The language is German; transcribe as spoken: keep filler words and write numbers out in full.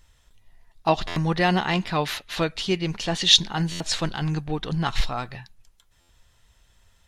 Auch der moderne Einkauf folgt hier dem klassischen Ansatz von Angebot und Nachfrage.